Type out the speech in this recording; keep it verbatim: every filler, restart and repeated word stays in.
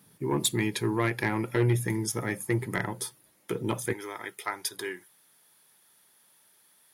He wants me to write down only things that I think about, but not things that I plan to do.